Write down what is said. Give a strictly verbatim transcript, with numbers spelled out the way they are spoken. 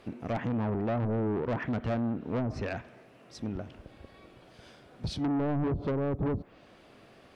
رحمه الله رحمة واسعة. بسم الله. بسم الله والصلاة والسلام